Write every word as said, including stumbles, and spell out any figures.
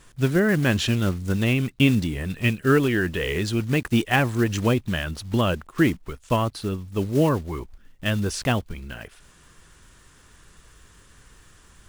The very mention of the name Indian in earlier days would make the average white man's blood creep with thoughts of the war whoop and the scalping knife.